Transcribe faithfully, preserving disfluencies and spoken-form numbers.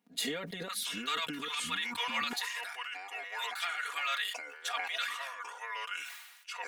ଝିଅଟିର ସୁନ୍ଦର ଫୁଲ ପରି କୋମଳ ଚେହେରା ମୁଖ ଆଢୁଆଳରେ ଛପି ରହିଲା।